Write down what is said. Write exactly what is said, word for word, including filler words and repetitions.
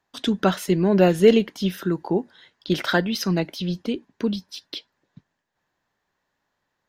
surtout par ses mandats électifs locaux qu'il traduit son activité politique.